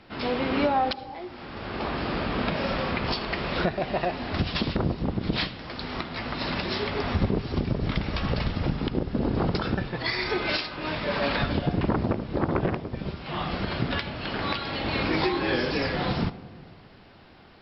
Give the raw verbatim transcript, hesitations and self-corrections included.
Maybe we are child.